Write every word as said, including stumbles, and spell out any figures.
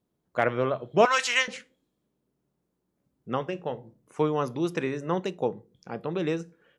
O cara veio lá, boa noite, gente! Não tem como. Foi umas duas, três vezes, não tem como. Ah, então beleza.